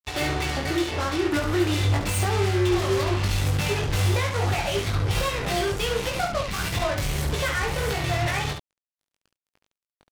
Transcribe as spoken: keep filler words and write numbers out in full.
Tapi kami belum beli. I'm sorry. That's okay. We can lose you. Kita tuh takut. Kita aja udah